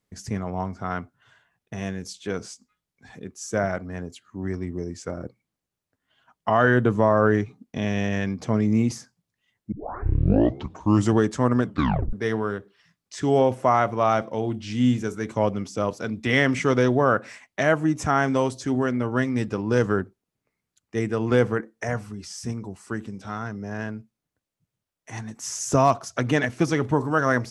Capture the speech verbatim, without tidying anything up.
in a long time. And it's just, it's sad, man. It's really, really sad. Ariya Daivari and Tony Nese, the cruiserweight tournament, they were two oh five Live O Gs, as they called themselves, and damn sure they were. Every time those two were in the ring, they delivered. They delivered every single freaking time, man. And it sucks. Again, it feels like a broken record. Like I'm